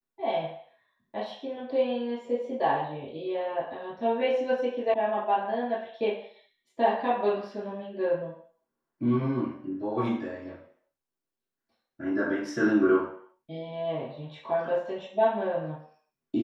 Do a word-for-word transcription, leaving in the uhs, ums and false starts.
É, acho que não tem necessidade. E, ah ah, talvez se você quiser uma banana, porque está acabando, se eu não me engano. Hum, boa ideia. Ainda bem que você lembrou. É, a gente come bastante banana.